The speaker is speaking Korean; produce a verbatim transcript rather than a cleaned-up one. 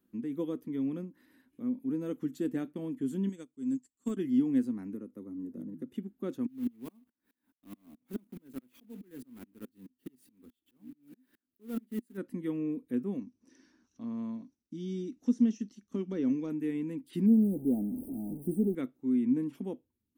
근데 이거 같은 경우는 어, 우리나라 굴지의 대학병원 교수님이 갖고 있는 특허를 이용해서 만들었다고 합니다. 그러니까 피부과 전문의와 어, 화장품 회사가 협업을 해서 만들어진 케이스인 것이죠. 또 다른 케이스 같은 경우에도 어, 이 코스메슈티컬과 연관되어 있는 기능에 대한 어, 기술을 갖고 있는 협업